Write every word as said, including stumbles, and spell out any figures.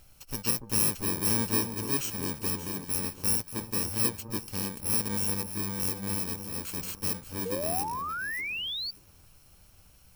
Adopted for range of evolutionary budget and the fact that the heads became automatically magnetic as you spent visually.